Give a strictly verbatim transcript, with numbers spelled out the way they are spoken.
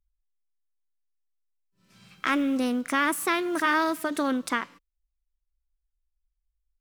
An den Grashalm rauf und runter.